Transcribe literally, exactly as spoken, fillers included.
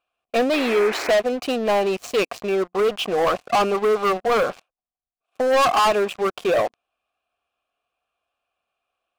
In the year seventeen ninety-six, near Bridgenorth, on the River Wherfe, four otters were killed.